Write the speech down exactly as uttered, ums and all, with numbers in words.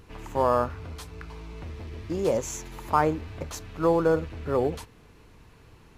for E S File Explorer Pro